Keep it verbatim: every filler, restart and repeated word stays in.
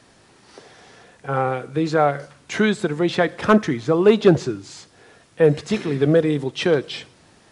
Uh, these are truths that have reshaped countries, allegiances, and particularly the medieval church.